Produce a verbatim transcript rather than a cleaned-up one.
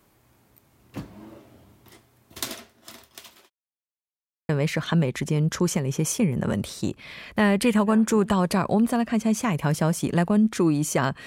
认为是韩美之间出现了一些信任的问题。那这条关注到这儿，我们再来看一下下一条消息，来关注一下